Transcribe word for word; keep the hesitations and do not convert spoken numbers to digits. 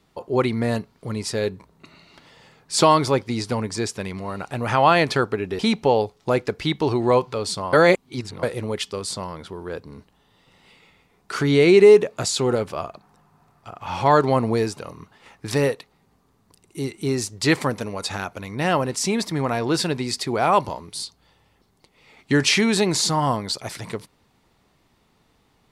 what he meant when he said songs like these don't exist anymore. And, and how I interpreted it, people like the people who wrote those songs, or in which those songs were written, created a sort of a, a hard-won wisdom that is different than what's happening now. And it seems to me when I listen to these two albums, you're choosing songs, I think of